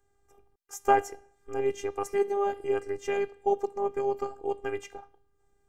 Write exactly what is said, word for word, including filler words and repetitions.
Кстати, наличие последнего и отличает опытного пилота от новичка.